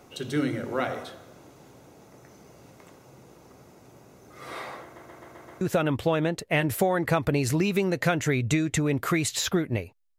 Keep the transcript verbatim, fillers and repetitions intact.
to doing it right. Youth unemployment and foreign companies leaving the country due to increased scrutiny.